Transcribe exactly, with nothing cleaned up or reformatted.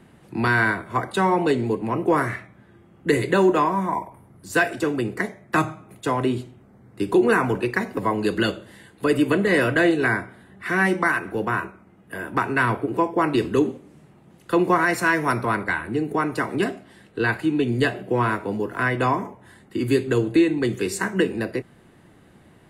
mà họ cho mình một món quà để đâu đó họ dạy cho mình cách tập cho đi, thì cũng là một cái cách ở vòng nghiệp lực. Vậy thì vấn đề ở đây là hai bạn của bạn, bạn nào cũng có quan điểm đúng, không có ai sai hoàn toàn cả. Nhưng quan trọng nhất là khi mình nhận quà của một ai đó thì việc đầu tiên mình phải xác định là cái